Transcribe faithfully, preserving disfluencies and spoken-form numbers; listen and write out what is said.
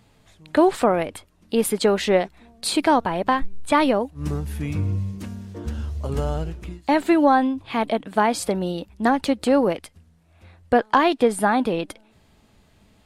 Go for it 意思就是去告白吧，加油。Everyone had advised me not to do it, but I designed it